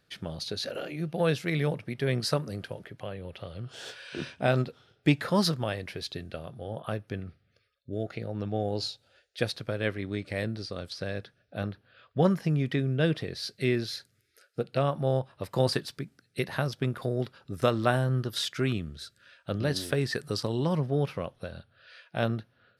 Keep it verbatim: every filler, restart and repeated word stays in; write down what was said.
master said, oh, you boys really ought to be doing something to occupy your time. And because of my interest in Dartmoor, I'd been walking on the moors just about every weekend, as I've said. And one thing you do notice is that Dartmoor, of course, it's be, it has been called the land of streams. And let's mm. face it, there's a lot of water up there. And